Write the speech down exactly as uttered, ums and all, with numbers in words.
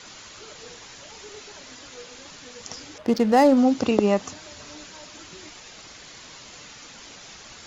передай ему привет